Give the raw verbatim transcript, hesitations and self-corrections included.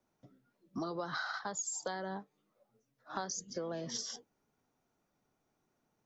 Mu ba Hustler (Hustlers)